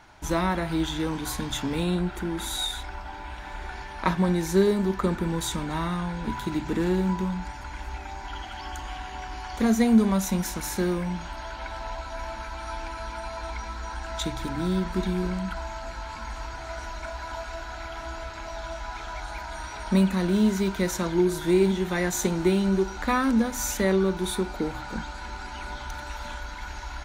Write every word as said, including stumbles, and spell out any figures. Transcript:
Harmonizar a região dos sentimentos, harmonizando o campo emocional, equilibrando, trazendo uma sensação de equilíbrio. Mentalize que essa luz verde vai acendendo cada célula do seu corpo.